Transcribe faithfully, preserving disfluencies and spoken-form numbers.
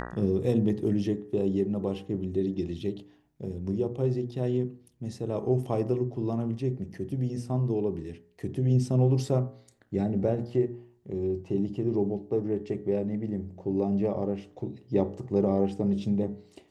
E, elbet ölecek veya yerine başka birileri gelecek. E, bu yapay zekayı mesela o faydalı kullanabilecek mi? Kötü bir insan da olabilir. Kötü bir insan olursa yani belki e, tehlikeli robotlar üretecek veya ne bileyim kullanacağı araç kul- yaptıkları araçların içinde